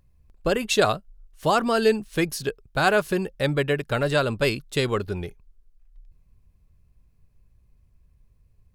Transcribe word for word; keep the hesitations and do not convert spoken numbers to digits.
పరీక్ష formalin fixed paraffin embedded కణజాలంపై చేయబడుతుంది.